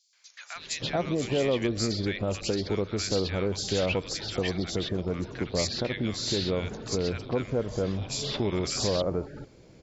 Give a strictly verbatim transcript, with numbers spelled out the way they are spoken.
Awnie dzielo o godzinie dziewiętnastej uroczysta Eucharystia pod przewodnictwem księdza biskupa Karpińskiego z koncertem chóru Chorales.